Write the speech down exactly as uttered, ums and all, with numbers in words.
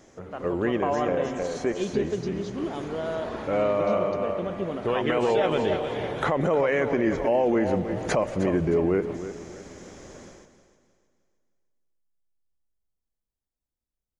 Arena sixty. Uh, Carmelo, Carmelo Anthony is always tough for me to deal with.